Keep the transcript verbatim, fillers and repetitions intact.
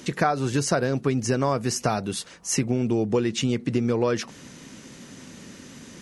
de casos de sarampo em dezenove estados, segundo o boletim epidemiológico